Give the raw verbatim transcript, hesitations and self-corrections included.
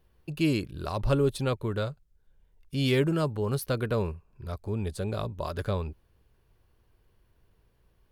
కంపెనీకి లాభాలు వచ్చినా కూడా ఈ ఏడు నా బోనస్ తగ్గడం నాకు నిజంగా బాధగా ఉంది.